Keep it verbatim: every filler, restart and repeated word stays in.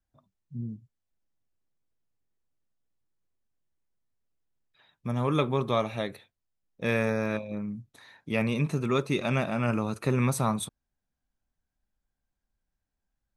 مم. ما انا هقول لك برضو على حاجة. آه يعني انت دلوقتي، انا انا لو هتكلم مثلا عن